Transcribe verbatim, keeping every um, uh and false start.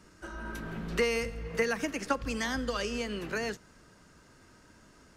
De, de la gente que está opinando ahí en redes